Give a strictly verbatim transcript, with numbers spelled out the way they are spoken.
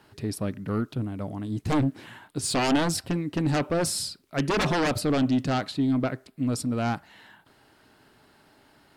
taste like dirt and I don't want to eat them. Saunas can, can help us. I did a whole episode on detox, so you can go back and listen to that.